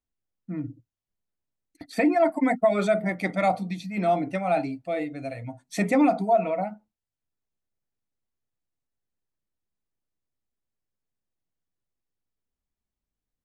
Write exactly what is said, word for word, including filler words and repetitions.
Mm. Segnala come cosa, perché però tu dici di no, mettiamola lì, poi vedremo. Sentiamola tu allora.